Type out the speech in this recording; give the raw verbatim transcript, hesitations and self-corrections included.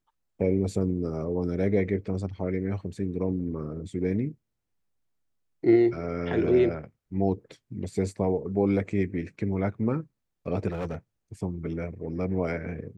يعني مثلا آه، وانا راجع جبت مثلا حوالي مية وخمسين جرام آه، سوداني. امم. حلوين. آه موت. بس يا اسطى بقول لك ايه، بيلكموا لكمه لغايه الغدا. قسما بالله والله ما